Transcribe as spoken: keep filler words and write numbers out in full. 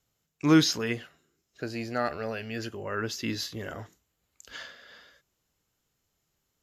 loosely, because he's not really a musical artist. He's, you know,